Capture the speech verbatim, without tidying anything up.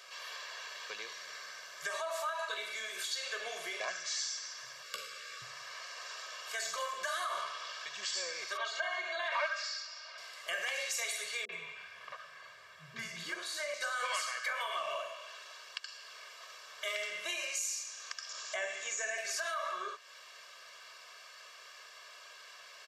Baliw. The whole factor, if you've seen the movie, dance has gone down. Did you say? There was nothing left. What? And then he says to him, did you say dance? Come on, my, Come on, my boy. And this and is an example